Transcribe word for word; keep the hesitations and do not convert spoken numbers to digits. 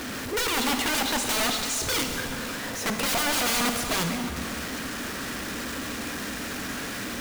Then he turned to Serge to speak, so Kevin began explaining.